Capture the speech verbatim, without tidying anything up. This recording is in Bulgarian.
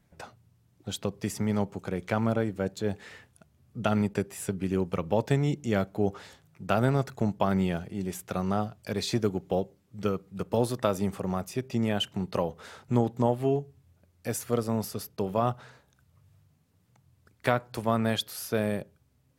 Защото ти си минал покрай камера и вече данните ти са били обработени и ако дадената компания или страна реши да, го, да, да ползва тази информация, ти нямаш контрол. Но отново е свързано с това как това нещо се